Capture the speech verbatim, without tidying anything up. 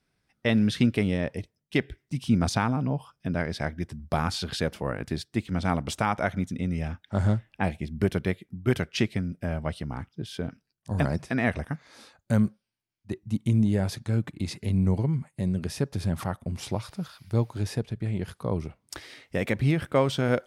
En misschien ken je kip tikka masala nog. En daar is eigenlijk dit het basisrecept voor. Het is tikka masala bestaat eigenlijk niet in India. Uh-huh. Eigenlijk is butter, butter chicken uh, wat je maakt. Dus uh, en, en erg lekker. Um, de, die Indiase keuken is enorm. En de recepten zijn vaak omslachtig. Welk recept heb jij hier gekozen? Ja, ik heb hier gekozen